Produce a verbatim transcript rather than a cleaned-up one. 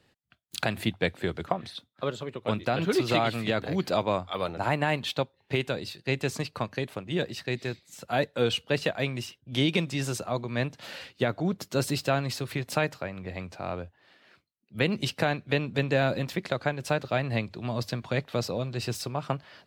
kein Feedback für bekommst. Aber das habe ich doch gar nicht. Und dann zu sagen, ja gut, aber, aber nein, nein, stopp, Peter, ich rede jetzt nicht konkret von dir, ich rede jetzt, äh, spreche eigentlich gegen dieses Argument, ja gut, dass ich da nicht so viel Zeit reingehängt habe. Wenn ich kein, wenn, wenn der Entwickler keine Zeit reinhängt, um aus dem Projekt was Ordentliches zu machen,